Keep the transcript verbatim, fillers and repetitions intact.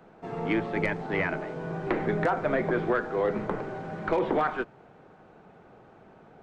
Use against the enemy. We've got to make this work, Gordon. Coast Watchers